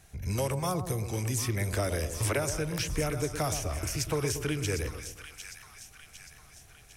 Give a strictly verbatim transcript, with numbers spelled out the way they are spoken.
Normal că în condițiile în care vrea să nu-și piardă casa, există o restrângere.